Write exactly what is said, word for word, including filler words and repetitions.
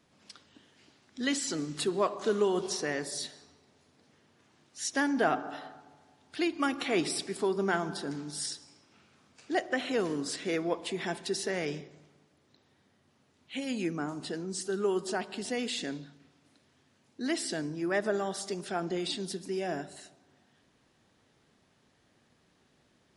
Listen to what the Lord says. Stand up, plead my case before the mountains. Let the hills hear what you have to say. Hear, you mountains, the Lord's accusation. Listen, you everlasting foundations of the earth.